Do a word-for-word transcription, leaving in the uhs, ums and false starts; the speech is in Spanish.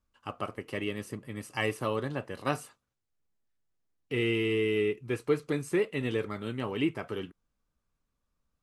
Aparte, ¿qué haría en ese, en es- a esa hora en la terraza? Eh, después pensé en el hermano de mi abuelita, pero el